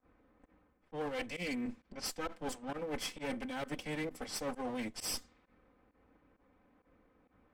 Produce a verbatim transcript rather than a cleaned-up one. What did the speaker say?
For IDing, the step was one which he had been advocating for several weeks.